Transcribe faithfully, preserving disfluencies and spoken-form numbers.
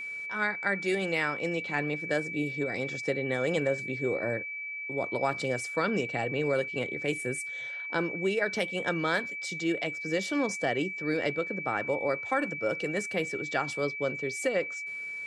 are, are doing now in the Academy, for those of you who are interested in knowing, and those of you who are watching us from the Academy, we're looking at your faces. Um, we are taking a month to do expositional study through a book of the Bible or part of the book. In this case, it was Joshua's one through six.